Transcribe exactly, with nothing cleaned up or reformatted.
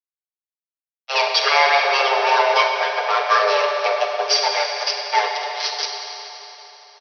The entirely neural network of our brain can be considered as intelligence.